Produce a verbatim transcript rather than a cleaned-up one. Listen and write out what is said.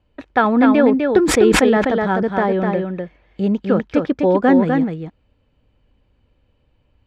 ടൗണിന്റെ ഒട്ടും സേഫ് അല്ലാത്ത ഭാഗത്തായോണ്ട് എനിക്ക് ഒറ്റയ്ക്ക് പോകാൻ വയ്യ.